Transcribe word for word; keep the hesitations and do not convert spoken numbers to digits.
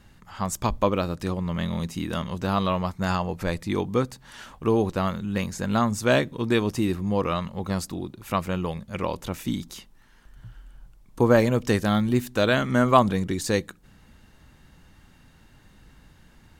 hans pappa berättade till honom en gång i tiden. Och det handlar om att när han var på väg till jobbet. Och då åkte han längs en landsväg. Och det var tidigt på morgonen. Och han stod framför en lång rad trafik. På vägen upptäckte han en liftare med en vandringsryggsäck.